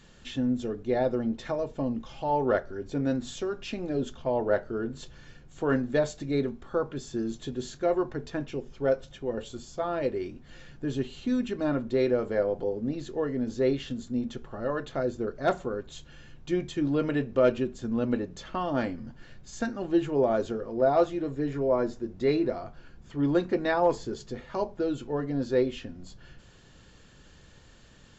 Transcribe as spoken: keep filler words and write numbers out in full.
or gathering telephone call records and then searching those call records for investigative purposes to discover potential threats to our society. There's a huge amount of data available, and these organizations need to prioritize their efforts due to limited budgets and limited time. Sentinel Visualizer allows you to visualize the data through link analysis to help those organizations